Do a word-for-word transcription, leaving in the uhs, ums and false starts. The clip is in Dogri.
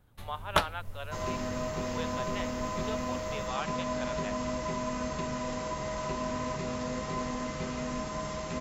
महाराणा करण दी कन्नै उदयपुर मेवाड़ चेक करा है।